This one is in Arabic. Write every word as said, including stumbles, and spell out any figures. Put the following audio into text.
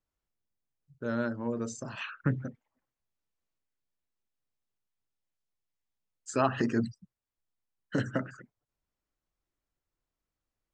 تمام، هو ده الصح. صح كده.